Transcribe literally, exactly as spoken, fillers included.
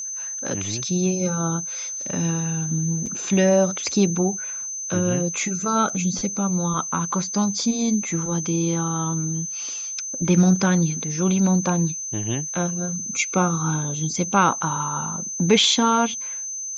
heu, tout Mmh ce mh. qui est, heu, hem, fleurs, tout ce qui est beau. Mmh mh. Heu, tu vas, je ne sais pas moi, à Constantine, tu vois des, hem, des montagnes, de jolies montagnes. Mmh mh. Heu, tu pars, heu, je ne sais pas, à Béchar.